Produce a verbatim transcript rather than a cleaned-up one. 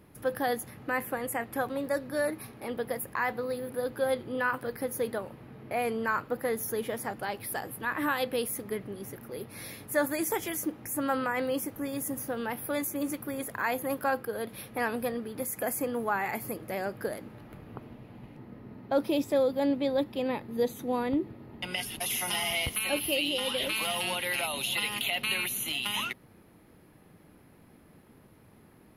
because my friends have told me they're good, and because I believe they're good, not because they don't, and not because they just have likes. That's not how I base a good musically. So these are just some of my musicallys and some of my friends' musicallys I think are good, and I'm going to be discussing why I think they are good. Okay, so we're going to be looking at this one. Okay, here it is. Bro, what are those? Should have kept the receipt.